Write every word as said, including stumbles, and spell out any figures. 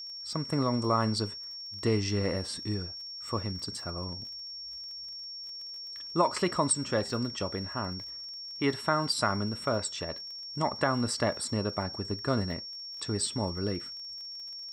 something along the lines of D G S U, for him to tell all. Loxley concentrated on the job in hand. He had found Sam in the first shed, not down the steps near the bag with the gun in it, to his small relief.